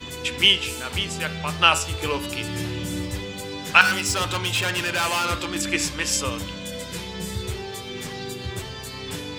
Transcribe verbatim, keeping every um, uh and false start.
Míč na víc jak patnáct kilovky. A navíc se na tom míči ani nedává anatomický smysl.